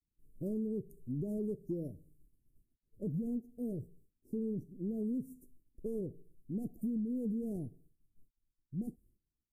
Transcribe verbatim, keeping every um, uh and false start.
Henrik Dahlke. Och jag är journalist på Maximedia.